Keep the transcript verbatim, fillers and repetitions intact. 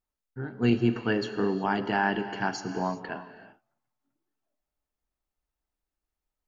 Currently he plays for Wydad Casablanca.